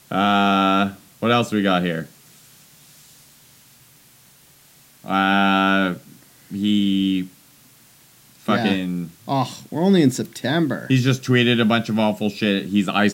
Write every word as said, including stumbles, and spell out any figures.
Uh, what else we got here? Uh, he fucking... Yeah. Oh, we're only in September. He's just tweeted a bunch of awful shit. He's